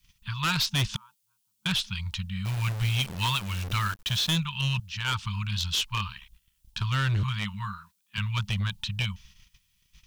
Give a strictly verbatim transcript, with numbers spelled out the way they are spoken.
At last they thought the best thing to do would be, while it was dark, to send old Jaff out as a spy, to learn who they were and what they meant to do.